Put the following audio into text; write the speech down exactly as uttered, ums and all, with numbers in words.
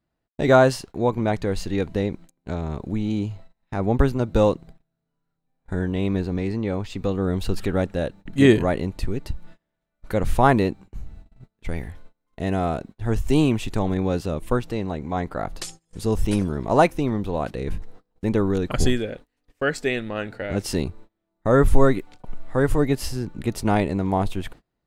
Hey guys, welcome back to our city update. Uh, we have one person that built. Her name is Amazing Yo. She built a room, so let's get right that get yeah. right into it. Gotta find it. It's right here. And uh, her theme, she told me, was uh, first day in like Minecraft. This little theme room. I like theme rooms a lot, Dave. I think they're really cool. I see that. First day in Minecraft. Let's see. Hurry before it, hurry before it gets gets night and the monsters